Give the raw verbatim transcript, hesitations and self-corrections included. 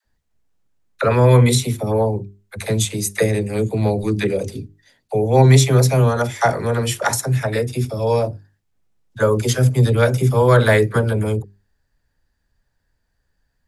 طالما هو مشي فهو ما كانش يستاهل إن هو يكون موجود دلوقتي، وهو مشي مثلًا وأنا في ح وأنا مش في أحسن حالاتي، فهو لو جه شافني دلوقتي فهو اللي هيتمنى إن هو يكون